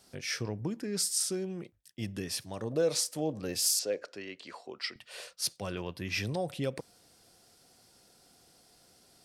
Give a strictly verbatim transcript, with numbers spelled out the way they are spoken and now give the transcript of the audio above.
що робити з цим. І десь мародерство, десь секти, які хочуть спалювати жінок. Я